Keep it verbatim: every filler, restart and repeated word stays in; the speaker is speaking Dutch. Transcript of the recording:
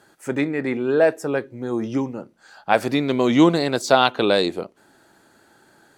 verdiende hij letterlijk miljoenen. Hij verdiende miljoenen in het zakenleven.